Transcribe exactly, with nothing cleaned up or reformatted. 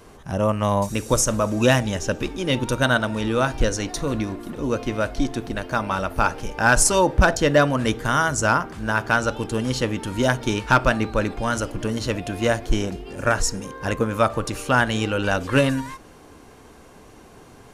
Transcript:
I don't know ni kwa sababu gani hasa, pengine kutokana na mwili wake as I told you kidogo akiva kitu kinakaa mahala pake. Uh, so part ya Diamond ikaanza na akaanza kutuonyesha vitu vyake. Hapa ndipo alipoanza kutuonyesha vitu vyake rasmi. Alikuwa amevaa koti fulani hilo la green